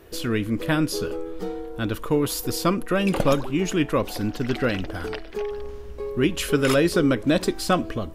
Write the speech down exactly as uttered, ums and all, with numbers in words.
or even cancer. And of course, the sump drain plug usually drops into the drain pan. Reach for the laser magnetic sump plug